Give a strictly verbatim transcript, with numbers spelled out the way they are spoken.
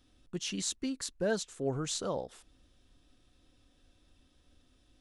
but she speaks best for herself.